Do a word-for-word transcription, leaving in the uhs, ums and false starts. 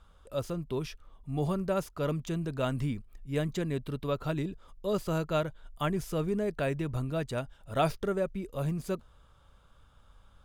असंतोष मोहनदास करमचंद गांधी यांच्या नेतृत्वाखालील असहकार आणि सविनय कायदेभंगाच्या राष्ट्रव्यापी अहिंसक